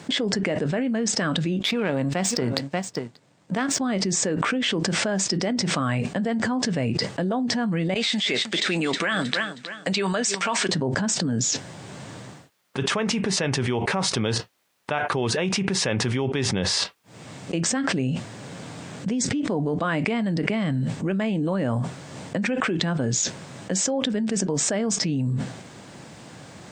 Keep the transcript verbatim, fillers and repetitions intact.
to get the very most out of each euro invested. invested. That's why it is so crucial to first identify and then cultivate a long-term relationship between your brand and your most profitable customers. The twenty percent of your customers that cause eighty percent of your business. Exactly. These people will buy again and again, remain loyal, and recruit others. A sort of invisible sales team.